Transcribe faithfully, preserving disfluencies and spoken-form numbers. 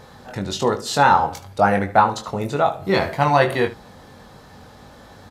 can distort the sound. Dynamic balance cleans it up. Yeah, kind of like if